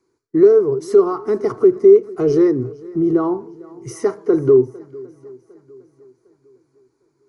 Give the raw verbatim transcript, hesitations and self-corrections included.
L'œuvre sera interprétée à Gênes, Milan et Certaldo.